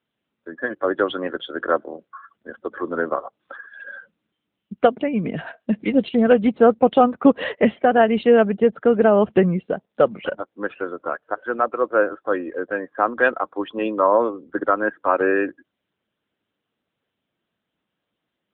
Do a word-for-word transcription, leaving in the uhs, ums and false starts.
Keynes powiedział, że nie wie, czy wygra, bo jest to trudny rywal. Dobre imię. Widocznie rodzice od początku starali się, aby dziecko grało w tenisa. Dobrze. Myślę, że tak. Także na drodze stoi Denis Sandgren, a później no wygrane z pary